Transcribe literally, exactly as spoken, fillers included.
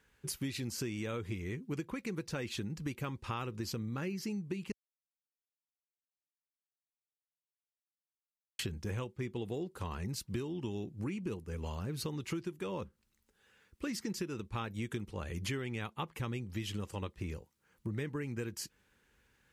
It's Vision C E O here with a quick invitation to become part of this amazing beacon to help people of all kinds build or rebuild their lives on the truth of God. Please consider the part you can play during our upcoming Vision-a-thon appeal, remembering that it's